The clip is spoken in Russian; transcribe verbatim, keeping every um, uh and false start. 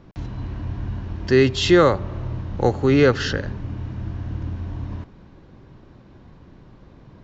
Ты че, охуевше?